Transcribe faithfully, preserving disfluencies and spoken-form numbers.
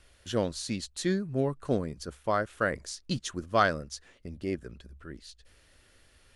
Jean seized two more coins of five francs, each with violence, and gave them to the priest.